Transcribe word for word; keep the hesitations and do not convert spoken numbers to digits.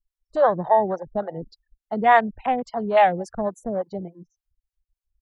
Still the hall was effeminate, and Anne Père Tellier was called Sarah Jennings.